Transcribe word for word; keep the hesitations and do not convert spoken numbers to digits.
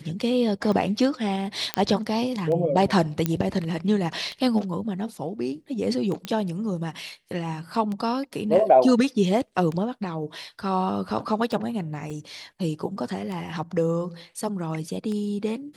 những cái uh, cơ bản trước ha, ở trong cái thằng Python, tại vì Python là hình như là cái ngôn ngữ mà nó phổ biến, nó dễ sử dụng cho những người mà là không có kỹ năng, chưa biết gì hết, ừ mới bắt đầu, không không không có trong cái ngành này thì cũng có thể là học được, xong rồi sẽ đi đến